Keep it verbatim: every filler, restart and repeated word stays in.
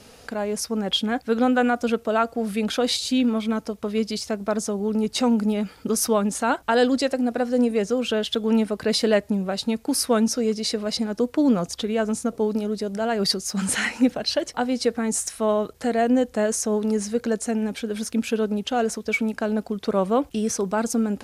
kraje słoneczne. Wygląda na to, że Polaków w większości, można to powiedzieć tak bardzo ogólnie, ciągnie do słońca, ale ludzie tak naprawdę nie wiedzą, że szczególnie w okresie letnim właśnie ku słońcu jedzie się właśnie na tą północ, czyli jadąc na południe ludzie oddalają się od słońca, nie patrzeć. A wiecie Państwo, tereny te są niezwykle cenne przede wszystkim przyrodniczo, ale są też unikalne kulturowo i są bardzo mentalne.